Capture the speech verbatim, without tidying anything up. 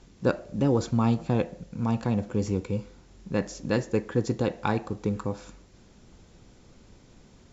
that that was my kind my kind of crazy okay that's that's the crazy type I could think of